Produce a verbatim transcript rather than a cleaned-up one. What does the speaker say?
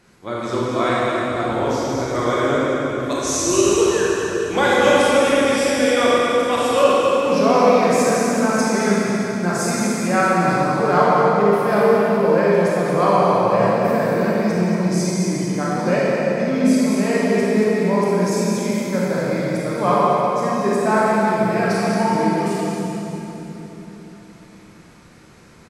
Vai avisar o pai, a nossa, você trabalhando. Passou! Mais dois famílias de Senhor. Passou! O jovem é César Nascimento, nascido e criado na rural, ele foi aluno do colégio estadual Alberto Fernandes, no município de Caculé, e do ensino médio esteve em mostras científicas da rede estadual, sendo destaque em diversos momentos